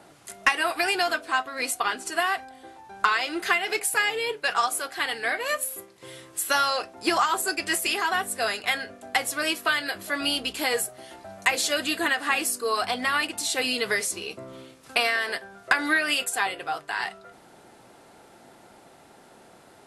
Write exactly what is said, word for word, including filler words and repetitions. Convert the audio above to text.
I don't really know the proper response to that. I'm kind of excited, but also kind of nervous. So you'll also get to see how that's going. And it's really fun for me because I showed you kind of high school, and now I get to show you university. And I'm really excited about that.